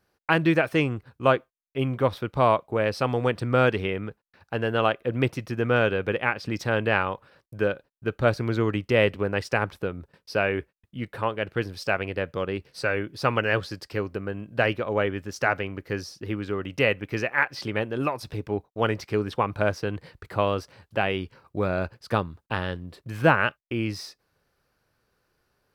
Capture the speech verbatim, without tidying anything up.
and do that thing like in Gosford Park where someone went to murder him and then they're like admitted to the murder, but it actually turned out that the person was already dead when they stabbed them. So you can't go to prison for stabbing a dead body. So someone else had killed them and they got away with the stabbing because he was already dead, because it actually meant that lots of people wanted to kill this one person because they were scum. And that is